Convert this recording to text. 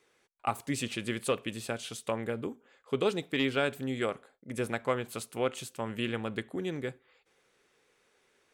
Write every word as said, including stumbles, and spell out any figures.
А в тысяча девятьсот пятьдесят шестом году художник переезжает в Нью-Йорк, где знакомится с творчеством Вильяма де Кунинга